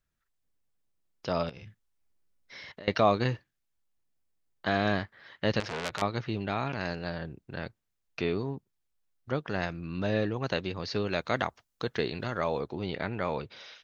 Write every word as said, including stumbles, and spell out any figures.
Trời. Ê, coi cái à ê, thật sự là coi cái phim đó là là là kiểu rất là mê luôn á, tại vì hồi xưa là có đọc cái truyện đó rồi của Nhật Ánh rồi,